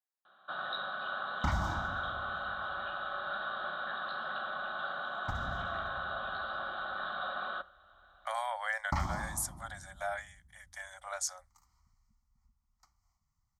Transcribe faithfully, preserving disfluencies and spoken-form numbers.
Oh, bueno, no lo había visto por ese lado y, y tienes razón.